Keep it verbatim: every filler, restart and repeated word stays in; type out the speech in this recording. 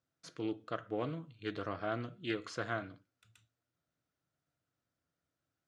сполук карбону, гідрогену і оксигену.